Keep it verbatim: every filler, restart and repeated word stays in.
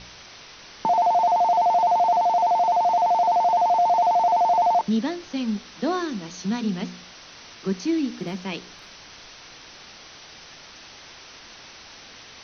にばん線ドアが閉まります。ご注意ください。